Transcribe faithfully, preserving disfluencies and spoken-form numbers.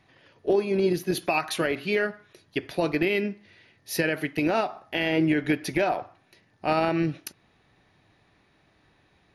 All you need is this box right here. You plug it in, set everything up, and you're good to go. Um,